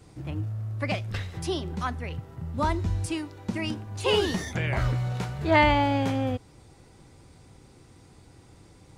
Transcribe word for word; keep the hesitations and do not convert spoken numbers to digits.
Thing. Forget it. Team on three. One, two, three, team! There. Yay!